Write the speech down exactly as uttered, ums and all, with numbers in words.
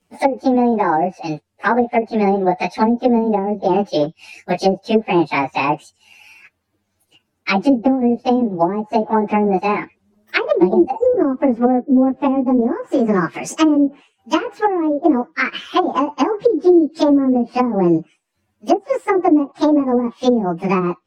thirteen million dollars, and probably thirteen million dollars with a twenty-two million dollars guarantee, which is two franchise tags. I just don't understand why Saquon turned this down. I think the in-season offers were more fair than the off-season offers, and that's where I, you know, I, hey, L P G came on the show, and this was something that came out of left field that